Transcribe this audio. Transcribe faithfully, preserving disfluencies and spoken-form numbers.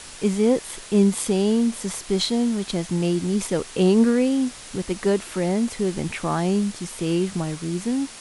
Is it insane suspicion which has made me so angry with the good friends who have been trying to save my reason?